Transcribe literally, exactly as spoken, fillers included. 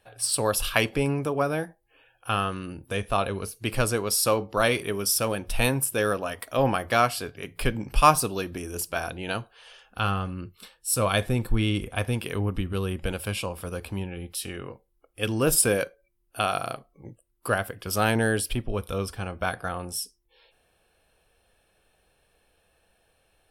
source hyping the weather. Um, they thought it was because it was so bright, it was so intense. They were like, oh my gosh, it, it couldn't possibly be this bad, you know? Um, so I think we, I think it would be really beneficial for the community to elicit, uh, graphic designers, people with those kind of backgrounds